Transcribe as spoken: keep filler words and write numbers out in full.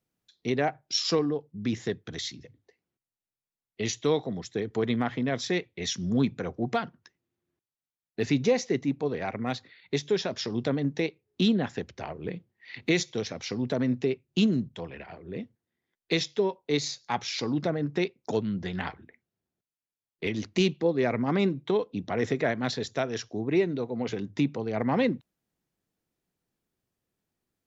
era solo vicepresidente. Esto, como ustedes pueden imaginarse, es muy preocupante. Es decir, ya este tipo de armas, esto es absolutamente inaceptable, esto es absolutamente intolerable, esto es absolutamente condenable. El tipo de armamento, y parece que además se está descubriendo cómo es el tipo de armamento.